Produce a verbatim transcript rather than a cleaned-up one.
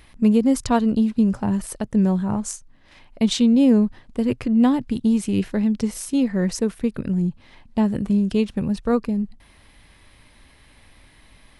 McGinnis taught an evening class at the Mill House, and she knew that it could not be easy for him to see her so frequently now that the engagement was broken.